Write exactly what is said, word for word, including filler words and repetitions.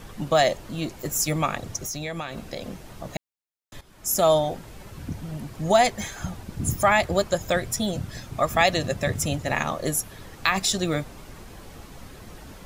but you, it's your mind. It's in your mind thing. Okay. So what Friday, what the thirteenth or Friday the thirteenth now is actually re